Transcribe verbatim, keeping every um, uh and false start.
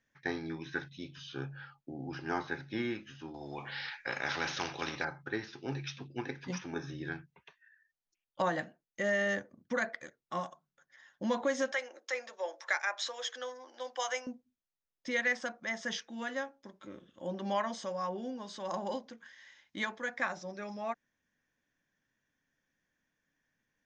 que tem os artigos, os melhores artigos, o, a relação qualidade-preço. Onde é que tu, onde é que tu costumas ir? Olha, uh, por aqui, oh, uma coisa tem, tem de bom, porque há, há pessoas que não, não podem ter essa, essa escolha, porque onde moram só há um ou só há outro, e eu, por acaso, onde eu moro,